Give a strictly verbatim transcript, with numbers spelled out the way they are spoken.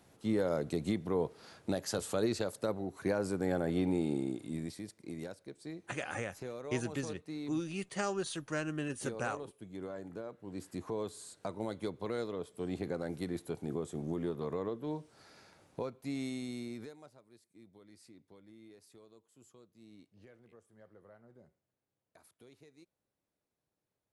και Κύπρο να εξασφαλίσει αυτά που χρειάζεται για να γίνει η διάσκεψη. Θεωρώ όμως ότι ο ρόλος του κ. Άιντα, που δυστυχώς ακόμα και ο πρόεδρος τον είχε καταγγείλει στο Εθνικό Συμβούλιο τον ρόλο του, ότι δεν μας βρίσκει πολύ, πολύ αισιόδοξους ότι... Γέρνει προς τη μία πλευρά, εννοείται. Αυτό είχε δει.